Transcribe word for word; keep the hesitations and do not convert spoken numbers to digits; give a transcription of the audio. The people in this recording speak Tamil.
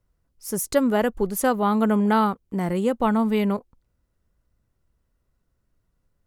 சிஸ்டம் வேற புதுசா வாங்கணும்னா நிறைய பணம் வேணும்.